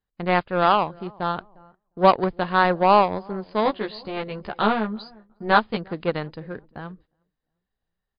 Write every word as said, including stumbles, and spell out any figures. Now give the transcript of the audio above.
And after all, he thought, what with the high walls and the soldiers standing to arms, nothing could get in to hurt them.